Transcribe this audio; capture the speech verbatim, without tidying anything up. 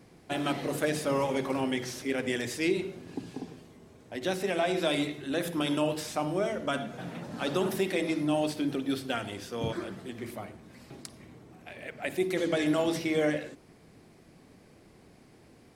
I'm a professor of economics here at the L S E. I just realized I left my notes somewhere, but I don't think I need notes to introduce Danny, so it'll be fine. I, I think everybody knows here